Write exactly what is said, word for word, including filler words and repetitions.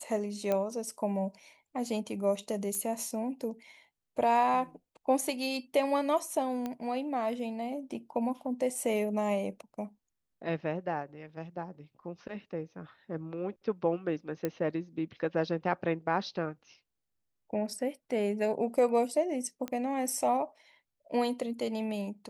religiosas, como a gente gosta desse assunto, para Hum. conseguir ter uma noção, uma imagem, né, de como aconteceu na época. É verdade, é verdade, com certeza. É muito bom mesmo essas séries bíblicas, a gente aprende bastante. Com certeza. O que eu gosto é disso, porque não é só um entretenimento.